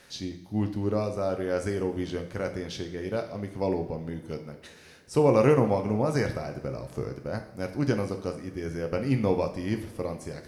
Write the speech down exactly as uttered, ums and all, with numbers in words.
kultúra, zárja az Eurovision kreténségeire, amik valóban működnek. Szóval a Renault Magnum azért állt bele a földbe, mert ugyanazok az idézőjelben innovatív, franciák